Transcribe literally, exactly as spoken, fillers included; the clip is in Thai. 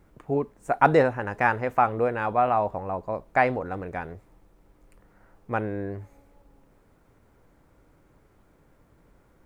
พูดอัปเดตสถานการณ์ให้ฟังด้วยนะว่าเราของเราก็ใกล้หมดแล้วเหมือนกันมัน